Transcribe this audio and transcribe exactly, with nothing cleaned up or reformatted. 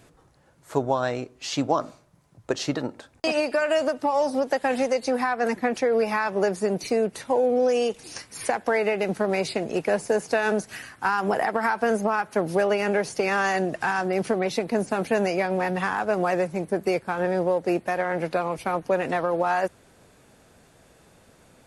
for why she won. But she didn't. You go to the polls with the country that you have, and the country we have lives in two totally separated information ecosystems. Um, whatever happens, we'll have to really understand um, the information consumption that young men have and why they think that the economy will be better under Donald Trump when it never was.